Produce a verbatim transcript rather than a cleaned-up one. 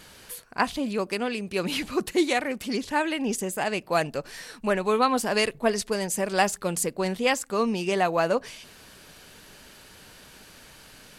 Hace yo que no limpio mi botella reutilizable ni se sabe cuánto. Bueno, pues vamos a ver cuáles pueden ser las consecuencias con Miguel Aguado.